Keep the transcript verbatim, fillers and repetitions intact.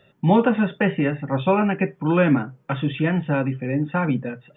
Moltes espècies resolen aquest problema associant-se a diferents hàbitats.